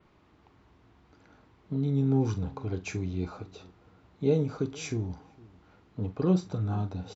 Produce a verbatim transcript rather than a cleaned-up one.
мне не нужно к врачу ехать я не хочу мне просто надо